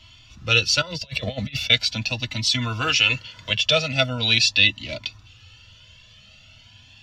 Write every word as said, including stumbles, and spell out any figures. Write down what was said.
But it sounds like it won't be fixed until the consumer version, which doesn't have a release date yet.